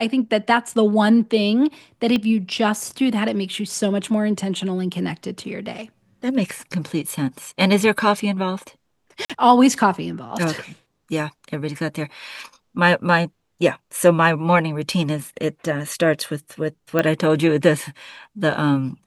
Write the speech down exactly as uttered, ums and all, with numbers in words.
I think that that's the one thing that if you just do that, it makes you so much more intentional and connected to your day. That makes complete sense. And is there coffee involved? Always coffee involved. Okay. Yeah, everybody's got their my my yeah. So my morning routine is it uh, starts with with what I told you, the the um